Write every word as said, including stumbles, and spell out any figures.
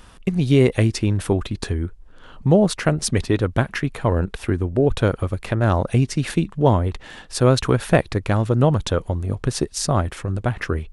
In the year eighteen forty-two, Morse transmitted a battery current through the water of a canal eighty feet wide so as to effect a galvanometer on the opposite side from the battery.